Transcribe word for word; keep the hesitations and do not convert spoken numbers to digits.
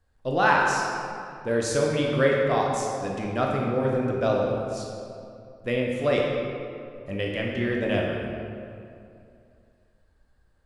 Alas, there are so many great thoughts that do nothing more than the bellows. They inflate and make emptier than ever.